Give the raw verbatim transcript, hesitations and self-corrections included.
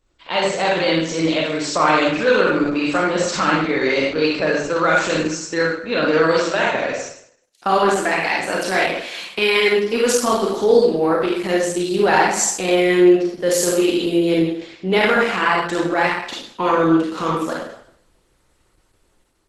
as evidenced in every spy and thriller movie from this time period, because the Russians, they're, you know, they're always the bad guys. Always the bad guys, that's right. And it was called the Cold War because the U S and the Soviet Union never had direct armed conflict.